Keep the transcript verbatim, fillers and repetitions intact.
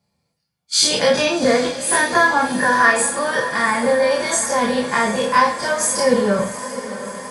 She attended Santa Monica High School and later studied at the Actors Studio.